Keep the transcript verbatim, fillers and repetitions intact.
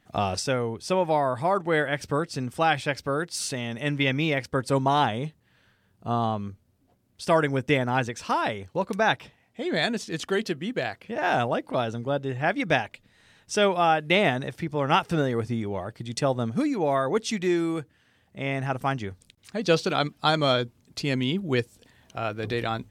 Uh, so some of our hardware experts and flash experts and NVMe experts, oh my, um, starting with Dan Isaacs. Hi, welcome back. Hey, man, it's it's great to be back. Yeah, likewise. I'm glad to have you back. So, uh, Dan, if people are not familiar with who you are, could you tell them who you are, what you do, and how to find you? Hey, Justin. I'm I'm a T M E with uh, the Data on